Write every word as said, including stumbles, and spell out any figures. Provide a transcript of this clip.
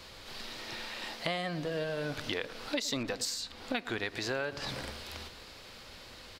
And uh, yeah, I think that's a good episode.